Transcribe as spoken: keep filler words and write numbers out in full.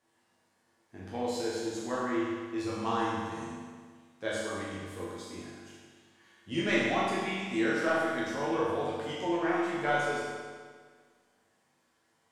And Paul says, since worry is a mind thing, that's where we need to focus the energy. You may want to be the air traffic controller of all the people around you. God says,